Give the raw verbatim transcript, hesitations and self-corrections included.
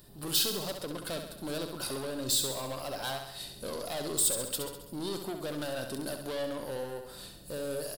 bulshadu hadda markaad magaalo ku dhaxalweynayso ama aad aad u socoto miyay ku garanayaan in abwaano oo